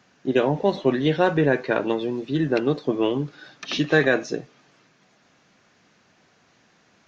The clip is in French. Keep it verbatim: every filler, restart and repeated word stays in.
Il rencontre Lyra Belaka dans une ville d'un autre monde, Città Gazzè.